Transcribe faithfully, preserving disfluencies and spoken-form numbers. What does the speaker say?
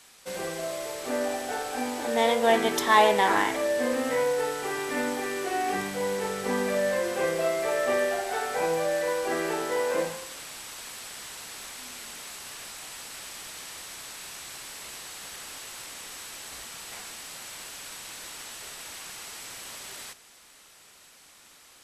And then I'm going to tie a knot.